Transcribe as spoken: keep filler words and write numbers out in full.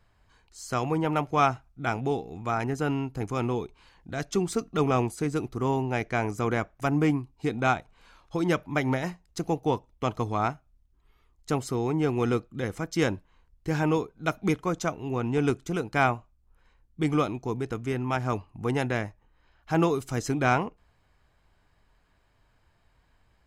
sáu mươi lăm năm qua, Đảng bộ và nhân dân thành phố Hà Nội đã chung sức đồng lòng xây dựng thủ đô ngày càng giàu đẹp, văn minh, hiện đại, hội nhập mạnh mẽ trong công cuộc toàn cầu hóa. Trong số nhiều nguồn lực để phát triển, thì Hà Nội đặc biệt coi trọng nguồn nhân lực chất lượng cao. Bình luận của biên tập viên Mai Hồng với nhan đề Hà Nội phải xứng đáng.